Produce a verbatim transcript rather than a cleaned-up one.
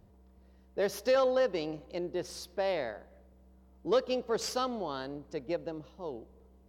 They're still living in despair, looking for someone to give them hope.